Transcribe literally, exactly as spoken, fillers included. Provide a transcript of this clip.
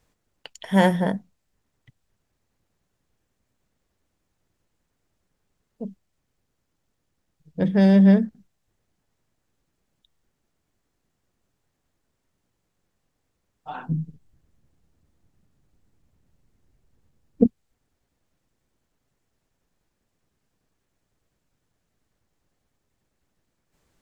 Ajá. Ujú, ujú.